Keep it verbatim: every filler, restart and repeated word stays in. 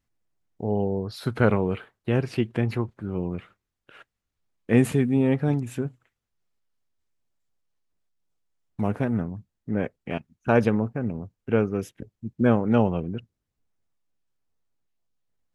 O süper olur. Gerçekten çok güzel olur. En sevdiğin yemek hangisi? Makarna mı? Ne? Yani sadece makarna mı? Biraz daha spesifik. Ne, o- ne olabilir?